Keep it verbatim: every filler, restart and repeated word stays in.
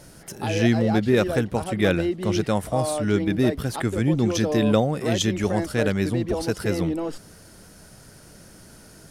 J'ai eu mon bébé après le Portugal. Quand j'étais en France, le bébé est presque venu, donc j'étais lent et j'ai dû rentrer à la maison pour cette raison.